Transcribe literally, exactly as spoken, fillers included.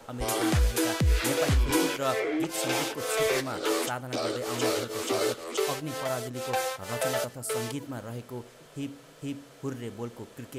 अमेरिकामा रहेका नेपाली खेलकुद र गीत सङ्गीतको क्षेत्रमा साधना गर्दै आउनु भएको शब्द अग्नि पराजुलीको रचना तथा सङ्गीतमा रहेको हिप हिप हुर्रे बोलको क्रिकेट